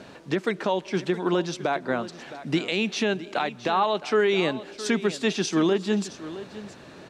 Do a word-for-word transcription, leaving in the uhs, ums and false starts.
Different cultures, different religious backgrounds. The ancient idolatry and superstitious religions,